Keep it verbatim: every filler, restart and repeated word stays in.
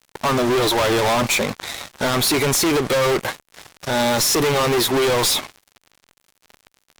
on the wheels while you're launching. Um, so you can see the boat uh, sitting on these wheels.